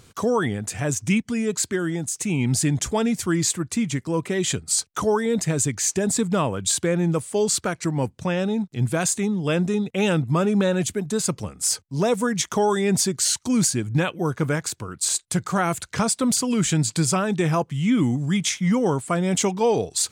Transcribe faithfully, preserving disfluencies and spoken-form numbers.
Corient has deeply experienced teams in twenty-three strategic locations. Corient has extensive knowledge spanning the full spectrum of planning, investing, lending, and money management disciplines. Leverage Corient's exclusive network of experts to craft custom solutions designed to help you reach your financial goals.